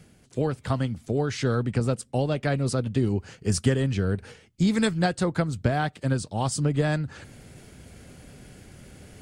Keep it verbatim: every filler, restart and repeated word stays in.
forthcoming for sure, because that's all that guy knows how to do is get injured. Even if Neto comes back and is awesome again,